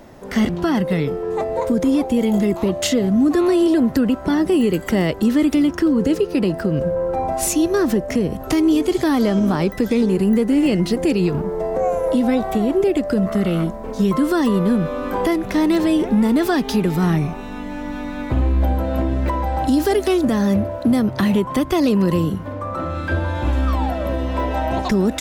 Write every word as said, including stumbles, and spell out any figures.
கற்பார்கள். புதிய திறன்கள் பெற்று முதுமையிலும் துடிப்பாக இருக்க இவர்களுக்கு உதவி கிடைக்கும். சீமாவுக்கு தன் எதிர்காலம் வாய்ப்புகள் நிறைந்தது என்று தெரியும். இவள் தேர்ந்தெடுக்கும் துறை எதுவாயினும் தன் கனவை நனவாக்கிடுவாள். இவர்கள்தான் நம் அடுத்த தலைமுறை.